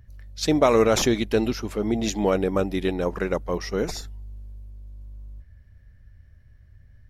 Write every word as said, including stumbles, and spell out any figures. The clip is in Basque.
Zein balorazio egiten duzu feminismoan eman diren aurrerapausoez?